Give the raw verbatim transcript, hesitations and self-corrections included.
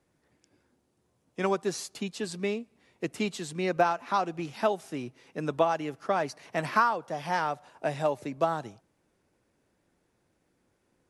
You know what this teaches me? It teaches me about how to be healthy in the body of Christ and how to have a healthy body.